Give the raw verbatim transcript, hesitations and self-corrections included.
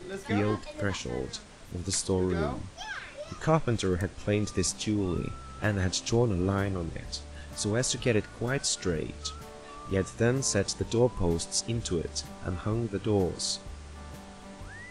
the oak threshold of the storeroom. The carpenter had planed this duly and had drawn a line on it, so as to get it quite straight. He had then set the doorposts into it and hung the doors.